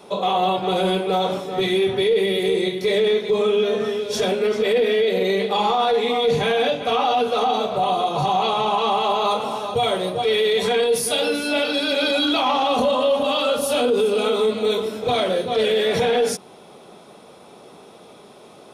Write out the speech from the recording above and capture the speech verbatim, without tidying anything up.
आमना बीबी के गुलशन में आई है ताजा बहार, पढ़ते हैं सल्लल्लाहु वसल्लम, पढ़ते हैं